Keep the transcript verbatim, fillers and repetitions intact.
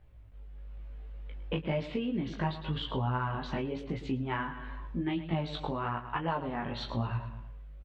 Eta ezin eskastuzkoa, saiestezina, nahitaezkoa, ala beharrezkoa.